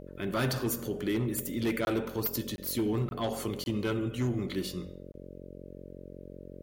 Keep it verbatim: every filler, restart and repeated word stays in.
Ein weiteres Problem ist die illegale Prostitution auch von Kindern und Jugendlichen.